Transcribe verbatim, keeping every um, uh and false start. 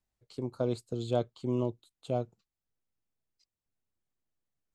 kim karıştıracak, kim not tutacak.